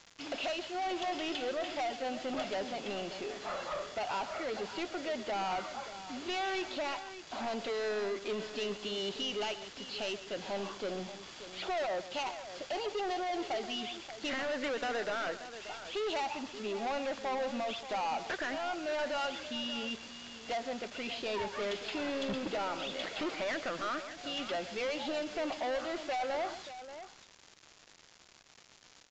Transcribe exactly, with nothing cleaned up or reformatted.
Occasionally we'll leave little presents and he doesn't mean to. But Oscar is a super good dog, very cat hunter instincty. He likes to chase and hunt and squirrels, cats, anything little and fuzzy. He How is he with other dogs? He happens to be wonderful with most dogs. Okay. Some male dogs he doesn't appreciate if they're too dominant. He's handsome, huh? He's a very handsome older fella.